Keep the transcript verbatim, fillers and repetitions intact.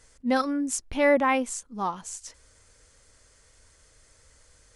Milton's Paradise Lost.